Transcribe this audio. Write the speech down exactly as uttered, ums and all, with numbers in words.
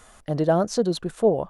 and it answered as before.